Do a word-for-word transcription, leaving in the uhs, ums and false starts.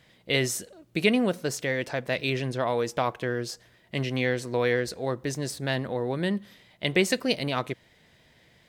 is beginning with the stereotype that Asians are always doctors, engineers, lawyers, or businessmen or women, and basically any occupation.